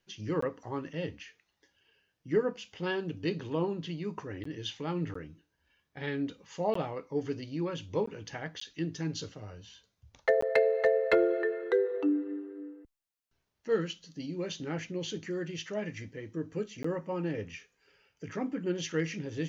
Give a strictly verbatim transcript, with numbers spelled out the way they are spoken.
Europe on edge. Europe's planned big loan to Ukraine is floundering, and fallout over the U S boat attacks intensifies. First, the U S National Security Strategy paper puts Europe on edge. The Trump administration has issued